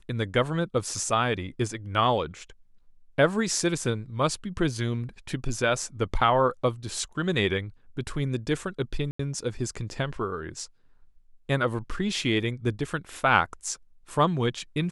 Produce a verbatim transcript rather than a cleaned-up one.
in the government of society is acknowledged. Every citizen must be presumed to possess the power of discriminating between the different opinions of his contemporaries, and of appreciating the different facts from which